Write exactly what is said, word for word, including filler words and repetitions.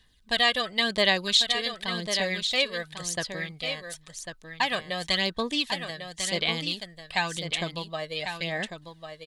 But I don't know that I wish to influence her in favor of the supper and dance. I don't know that I believe in them, said Annie, cowed and troubled by the affair.